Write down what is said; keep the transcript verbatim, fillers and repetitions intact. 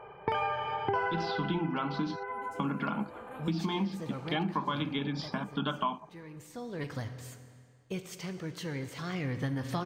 Its shooting branches from the trunk, which means it can properly get its sap to the top. During solar eclipse, its temperature is higher than the